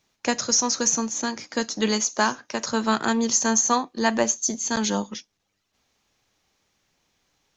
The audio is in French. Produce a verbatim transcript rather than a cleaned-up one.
quatre cent soixante-cinq côte de l'Espard, quatre-vingt-un mille cinq cents Labastide-Saint-Georges